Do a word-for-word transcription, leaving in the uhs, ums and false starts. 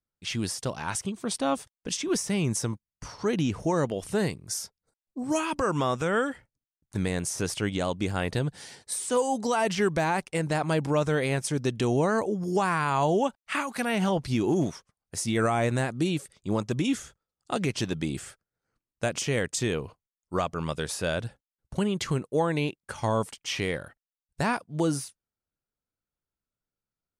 she was still asking for stuff, but she was saying some pretty horrible things. "Robber, Mother!" the man's sister yelled behind him. "So glad you're back and that my brother answered the door. Wow! How can I help you? Ooh, I see your eye in that beef. You want the beef? I'll get you the beef. That chair, too," Robber Mother said, pointing to an ornate carved chair. That was...